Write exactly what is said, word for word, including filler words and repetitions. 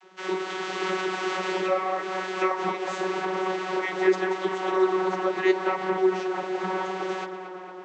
Если в ту сторону смотреть нам больше.